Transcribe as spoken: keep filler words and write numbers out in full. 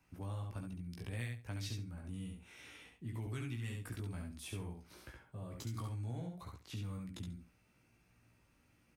모아바님들의 당신만이. 이 곡은 리메이크도 많죠. 어, 김건모, 곽진원, 김